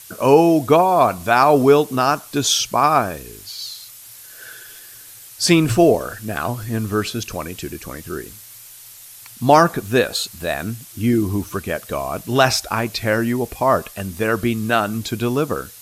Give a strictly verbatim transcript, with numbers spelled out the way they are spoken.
O God, thou wilt not despise. Scene four, now in verses twenty-two to twenty-three. Mark this, then, you who forget God, lest I tear you apart, and there be none to deliver.